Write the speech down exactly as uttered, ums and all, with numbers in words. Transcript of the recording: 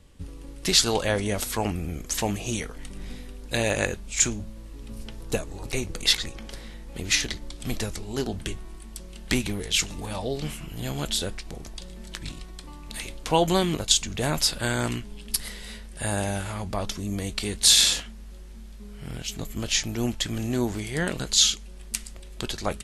this little area from from here uh, to that little gate, basically. Maybe should make that a little bit bigger as well. You know what? That won't be a problem. Let's do that. Um, uh, how about we make it? Uh, there's not much room to maneuver here. Let's put it like